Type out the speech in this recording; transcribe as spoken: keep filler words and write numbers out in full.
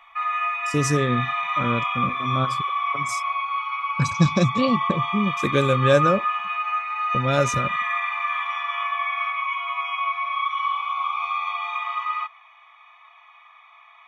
Sí, sí. A ver, tenemos más. Soy colombiano. ¿Qué más? Ah,